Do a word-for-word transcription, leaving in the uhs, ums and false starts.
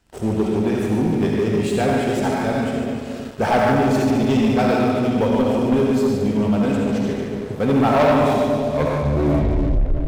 خورده خورده فرو میده بیشتر میشه سخت‌تر میشه به هر دو میشه دیگه اینقدر این بالا فرو میده بیرون آمدنش مشکل ولی مهار میشه